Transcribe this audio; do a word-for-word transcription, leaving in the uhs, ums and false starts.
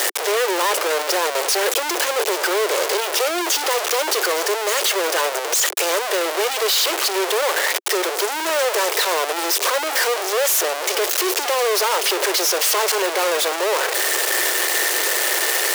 Bare lab-grown diamonds are independently graded and guaranteed identical to natural diamonds, and they're ready to ship to your door. Go to Blue Nile dot com and use promo code LISTEN to get fifty dollars off your purchase of five hundred dollars or more.